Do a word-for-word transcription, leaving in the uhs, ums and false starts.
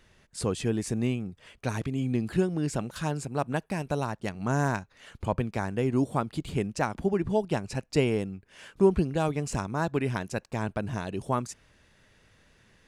Social Listening กลายเป็นอีกหนึ่งเครื่องมือสำคัญสำหรับนักการตลาดอย่างมากเพราะเป็นการได้รู้ความคิดเห็นจากผู้บริโภคอย่างชัดเจนรวมถึงเรายังสามารถบริหารจัดการปัญหาหรือความ